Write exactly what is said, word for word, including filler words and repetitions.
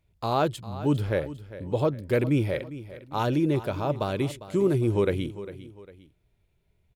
آج بدھ ہے، بہت گرمی ہے، عالی نے کہا بارش کیوں نہیں ہو رہی؟